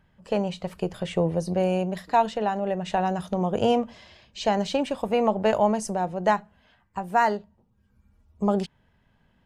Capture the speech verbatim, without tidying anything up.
כן יש תפקיד חשוב. אז במחקר שלנו למשל אנחנו מראים שאנשים שחווים הרבה עומס בעבודה, אבל מרגישים